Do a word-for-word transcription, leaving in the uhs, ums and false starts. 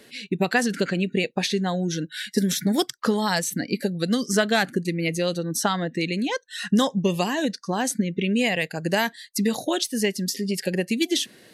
и показывают, как они при... пошли на ужин. Ты думаешь, ну вот классно, и как бы, ну, загадка для меня, делает он сам это или нет, но бывают классные примеры, когда тебе хочется за этим следить, когда ты видишь